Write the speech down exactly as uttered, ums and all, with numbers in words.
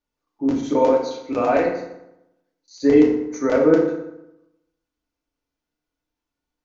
who saw its flight, say it traveled